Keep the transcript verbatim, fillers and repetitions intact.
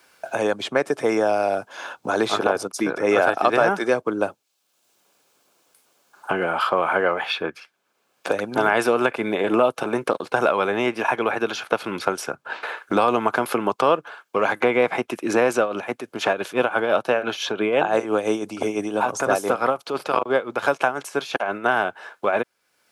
هي مش ماتت، هي معلش لحظة قطعت نسيت، هي قطعت قطعت ايديها. ايديها كلها. حاجة خ- حاجة وحشة دي. انا فاهمني؟ عايز اقول لك ان اللقطة اللي انت قلتها الاولانية دي الحاجة الوحيدة اللي شفتها في المسلسل، اللي هو لما كان في المطار وراح جاي جايب حتة ازازة ولا حتة مش عارف ايه، راح جاي قاطع له الشريان. ايوه هي دي هي دي اللي انا حتى قصدي انا عليها. استغربت قلت هو جاي، ودخلت عملت سيرش عنها وعرفت